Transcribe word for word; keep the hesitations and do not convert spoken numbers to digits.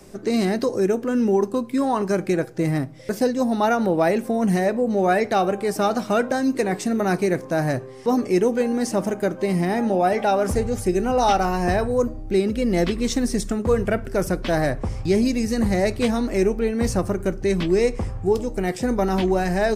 करते हैं तो एरोप्लेन मोड को क्यों ऑन करके रखते हैं। दरअसल जो हमारा मोबाइल फ़ोन है वो मोबाइल टावर के साथ हर टाइम कनेक्शन बना के रखता है। तो हम एरोप्लेन में सफ़र करते हैं, मोबाइल टावर से जो सिग्नल आ रहा है वो प्लेन के नेविगेशन सिस्टम को इंटरप्ट कर सकता है। यही रीज़न है कि हम एरोप्लेन में सफ़र करते हुए वो जो कनेक्शन बना हुआ है